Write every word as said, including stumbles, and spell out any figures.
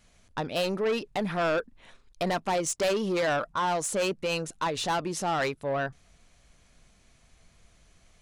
I'm angry and hurt, and if I stay here, I'll say things I shall be sorry for.